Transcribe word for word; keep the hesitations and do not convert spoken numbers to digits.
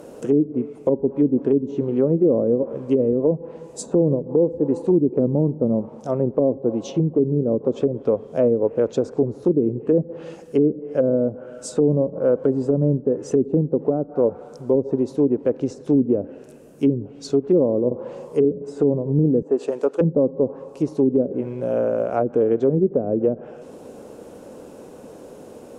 di poco più di tredici milioni di euro, di euro, sono borse di studio che ammontano a un importo di cinquemilaottocento euro per ciascun studente e eh, sono eh, precisamente seicentoquattro borse di studio per chi studia in Sud Tirolo e sono milleseicentotrentotto chi studia in eh, altre regioni d'Italia.